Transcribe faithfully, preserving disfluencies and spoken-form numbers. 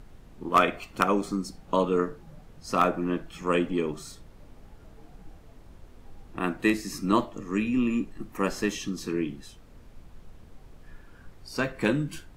like thousands other Cybernet radios. And this is not really a precision series. Second,